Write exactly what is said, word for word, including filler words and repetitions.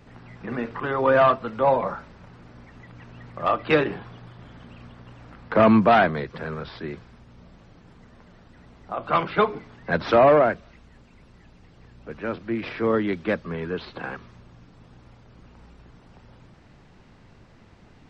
Give me a clear way out the door, or I'll kill you. Come by me, Tennessee. I'll come shooting. That's all right. But just be sure you get me this time.